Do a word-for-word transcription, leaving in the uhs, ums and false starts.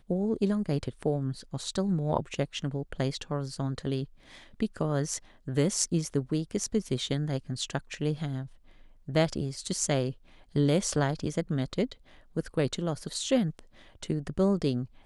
All elongated forms are still more objectionable placed horizontally, because this is the weakest position they can structurally have. That is to say, less light is admitted, with greater loss of strength, to the building